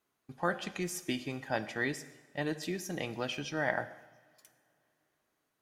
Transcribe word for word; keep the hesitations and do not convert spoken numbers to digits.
In Portuguese-speaking countries, and its use in English is rare.